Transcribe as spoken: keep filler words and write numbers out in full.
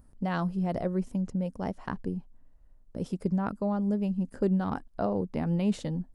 Now he had everything to make life happy. But he could not go on living. He could not. Oh, damnation.